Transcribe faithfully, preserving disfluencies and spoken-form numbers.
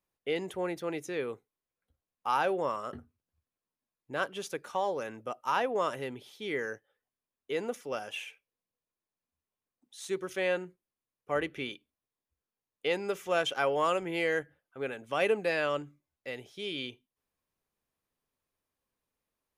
in twenty twenty-two, I want not just a call-in, but I want him here in the flesh. Superfan Party Pete. In the flesh. I want him here. I'm going to invite him down, and he